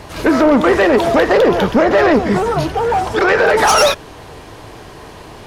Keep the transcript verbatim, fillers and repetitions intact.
Métele, métele, métele. Métele, cabrón.